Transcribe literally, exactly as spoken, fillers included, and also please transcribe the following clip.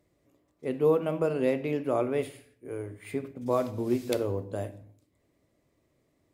ये दो number red hills always shift बहुत बुरी तरह होता है।